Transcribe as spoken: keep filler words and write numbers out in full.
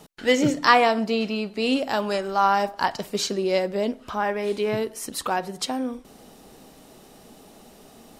This is I Am D D B and we're live at Officially Urban Pi Radio. Subscribe to the channel.